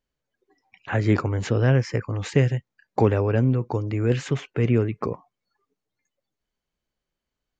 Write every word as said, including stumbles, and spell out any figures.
Allí comenzó a darse a conocer colaborando con diversos periódicos.